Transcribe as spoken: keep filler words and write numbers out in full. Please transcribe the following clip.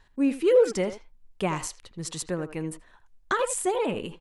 Refused it? Gasped Mister Spillikins. I say!